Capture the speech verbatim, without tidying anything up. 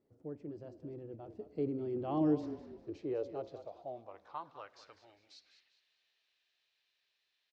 Fortune is estimated at about eighty million dollars, and she has not just a home, but a complex of homes